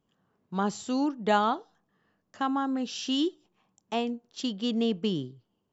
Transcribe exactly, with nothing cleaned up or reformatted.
Masoor Dal Kamameshi and Chigenabe